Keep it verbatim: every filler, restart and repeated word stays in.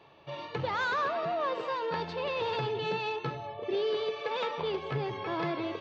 क्या समझेंगे प्रीत किस पर